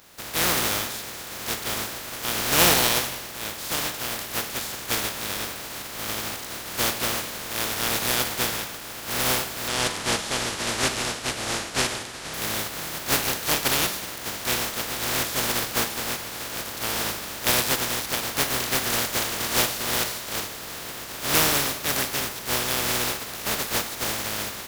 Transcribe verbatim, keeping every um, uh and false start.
areas that uh, I know of that some have participated in, um, but uh, and I have been know, known for some of the original people who did uh, original companies, the Daniel companies, knew some of them personally. Uh, as everything's gotten bigger and bigger, I've gotten less and less of knowing everything that's going on, even part of what's going on.